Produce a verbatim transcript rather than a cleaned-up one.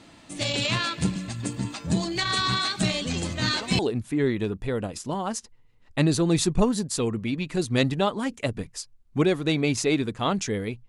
Inferior to the Paradise Lost, and is only supposed so to be because men do not like epics, whatever they may say to the contrary.